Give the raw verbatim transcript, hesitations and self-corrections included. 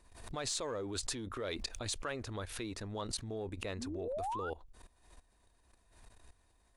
My sorrow was too great. I sprang to my feet and once more began to walk the floor.